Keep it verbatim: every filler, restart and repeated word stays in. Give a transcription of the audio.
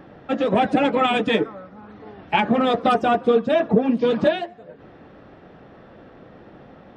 ঘর ছাড়া করা হয়েছে, এখনো অত্যাচার চলছে, খুন চলছে।